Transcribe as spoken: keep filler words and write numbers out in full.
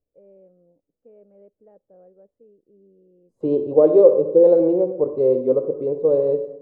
eh, que me dé plata o algo así. Y Sí, igual yo estoy en las mismas porque yo lo que pienso es